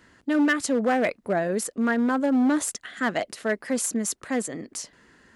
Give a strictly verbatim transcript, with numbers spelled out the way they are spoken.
No matter where it grows, my mother must have it for a Christmas present.